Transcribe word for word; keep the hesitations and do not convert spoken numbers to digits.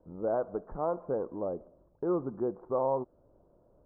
that the content, like, it was a good song.